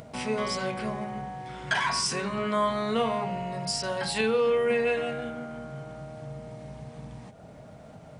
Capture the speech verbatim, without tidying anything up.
Feels like home, sitting all alone inside your room.